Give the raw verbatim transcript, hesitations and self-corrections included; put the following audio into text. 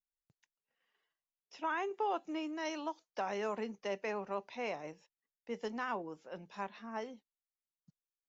Tra'n bod ni'n aelodau o'r Undeb Ewropeaidd, bydd y nawdd yn parhau.